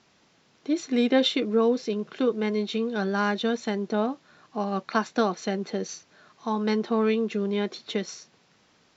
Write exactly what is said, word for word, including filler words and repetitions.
these leadership roles include managing a larger centre or a cluster of centres or mentoring junior teachers